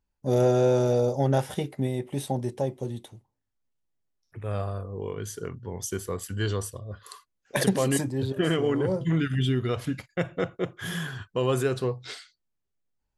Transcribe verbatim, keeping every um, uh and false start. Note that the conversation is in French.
Euh, en Afrique, mais plus en détail, pas du tout. Bah, ouais, c'est bon, c'est ça, c'est déjà ça. C'est pas nul C'est déjà ça, au ouais. niveau au niveau géographique. Bon, vas-y, à toi.